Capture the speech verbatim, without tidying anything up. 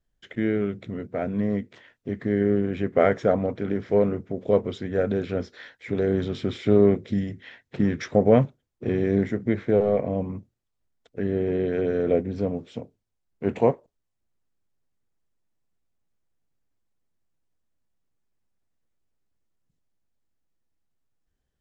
qui me panique et que j'ai pas accès à mon téléphone. Pourquoi? Parce qu'il y a des gens sur les réseaux sociaux qui, qui tu comprends? Et je préfère euh, et la deuxième option. Et toi?